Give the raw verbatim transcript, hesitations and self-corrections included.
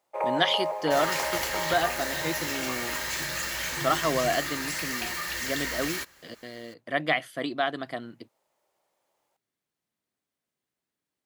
من ناحية Arnold Schwarzenegger بقى، فأنا شايف إنه بصراحة هو قدّم موسم جامد أوي، آآ رجّع الفريق بعد ما كان